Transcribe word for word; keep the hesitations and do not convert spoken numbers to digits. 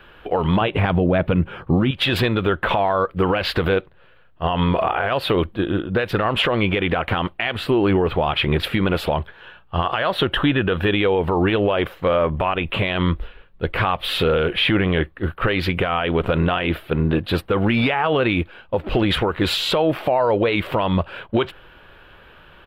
or might have a weapon, reaches into their car, the rest of it. Um, I also, that's at Armstrong and Getty dot com. Absolutely worth watching. It's a few minutes long. Uh, I also tweeted a video of a real-life uh, body cam, the cops uh, shooting a, a crazy guy with a knife, and it just the reality of police work is so far away from what